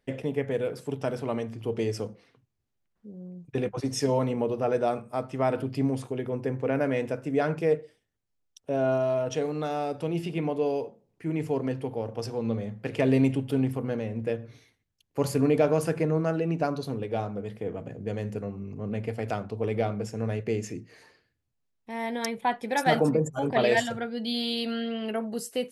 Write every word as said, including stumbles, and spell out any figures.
tecniche per sfruttare solamente il tuo peso, Mm. delle posizioni in modo tale da attivare tutti i muscoli contemporaneamente. Attivi anche, eh, cioè una tonifichi in modo più uniforme il tuo corpo, secondo me, perché alleni tutto uniformemente. Forse l'unica cosa che non alleni tanto sono le gambe, perché vabbè, ovviamente non, non è che fai tanto con le gambe se non hai pesi. Eh, no, infatti, però Sta penso che compensando in comunque a livello palestra. proprio di mh, robustezza